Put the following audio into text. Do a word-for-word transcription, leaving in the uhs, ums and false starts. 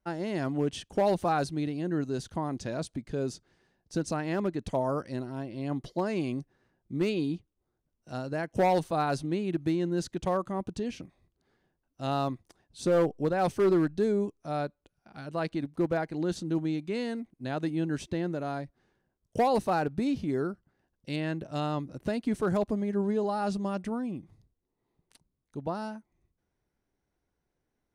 I am, which qualifies me to enter this contest because since I am a guitar and I am playing me, uh, that qualifies me to be in this guitar competition. Um, so without further ado, uh, I'd like you to go back and listen to me again now that you understand that I qualify to be here, and um, thank you for helping me to realize my dream. Goodbye.